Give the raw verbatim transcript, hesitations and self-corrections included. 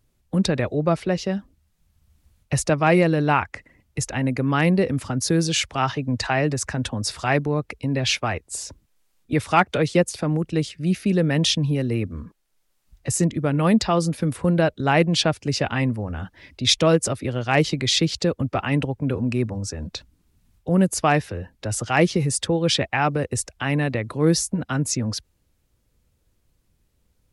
Unter der Oberfläche? Estavayer-le-Lac ist eine Gemeinde im französischsprachigen Teil des Kantons Freiburg in der Schweiz. Ihr fragt euch jetzt vermutlich, wie viele Menschen hier leben. Es sind über neuntausendfünfhundert leidenschaftliche Einwohner, die stolz auf ihre reiche Geschichte und beeindruckende Umgebung sind. Ohne Zweifel, das reiche historische Erbe ist einer der größten Anziehungspunkte